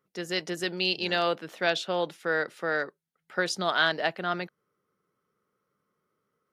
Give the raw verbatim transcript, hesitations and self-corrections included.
Does it does it meet, you Yeah. know, the threshold for for personal and economic